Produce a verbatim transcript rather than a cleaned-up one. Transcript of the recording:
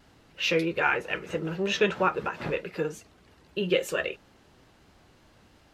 show you guys everything. I'm just going to wipe the back of it because you get sweaty.